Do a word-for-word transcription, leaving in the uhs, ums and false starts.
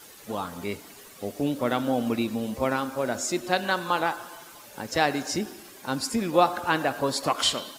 bwange okunkolamu omulimu mpola mpola sitannamala akyali ki I'm still work under construction